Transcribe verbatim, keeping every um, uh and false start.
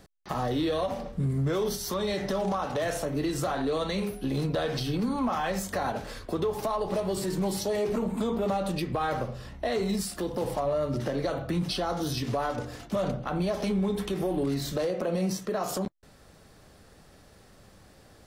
Aí, ó, meu sonho é ter uma dessa grisalhona, hein? Linda demais, cara. Quando eu falo pra vocês, meu sonho é ir pra um campeonato de barba. É isso que eu tô falando, tá ligado? Penteados de barba. Mano, a minha tem muito que evoluir. Isso daí pra mim é inspiração.